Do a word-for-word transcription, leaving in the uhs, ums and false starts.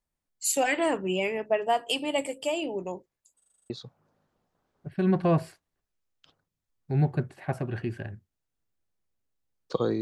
suena bien, en verdad. Y mira que aquí hay uno. Eso. في المتوسط، وممكن تتحسب رخيصة يعني. طيب.